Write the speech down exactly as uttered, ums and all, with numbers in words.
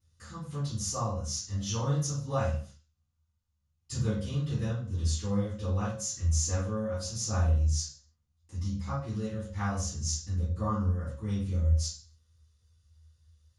comfort and solace, enjoyance of life, till there came to them the destroyer of delights and severer of societies, the depopulator of palaces and the garnerer of graveyards.